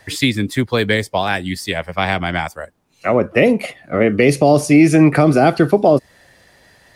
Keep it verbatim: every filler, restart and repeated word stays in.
season to play baseball at U C F, if I have my math right. I would think. I mean, baseball season comes after football.